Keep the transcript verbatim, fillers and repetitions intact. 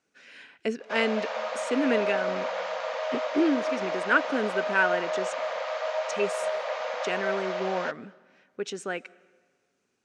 As, and cinnamon gum, excuse me, does not cleanse the palate. It just tastes generally warm, which is like